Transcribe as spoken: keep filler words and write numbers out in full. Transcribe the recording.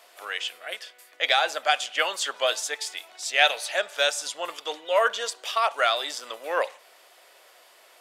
operation, right? Hey guys, I'm Patrick Jones for Buzz sixty. Seattle's Hempfest is one of the largest pot rallies in the world.